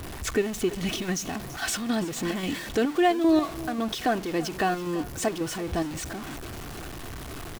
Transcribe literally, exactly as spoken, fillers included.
作らせていただきました。あ、そうなんですね、はい、どのくらいの、あの期間というか時間作業されたんですか？